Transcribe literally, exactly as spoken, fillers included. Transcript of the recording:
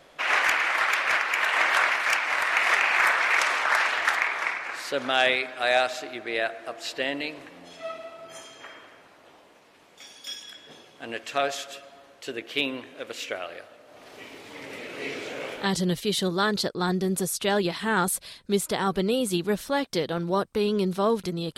So may I ask that you be upstanding and a toast to the King of Australia. At an official lunch at London's Australia House, Mister Albanese reflected on what being involved in the